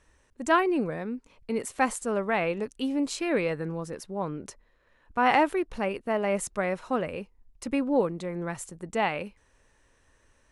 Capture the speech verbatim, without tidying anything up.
The dining room, in its festal array, looked even cheerier than was its wont. By every plate there lay a spray of holly, to be worn during the rest of the day.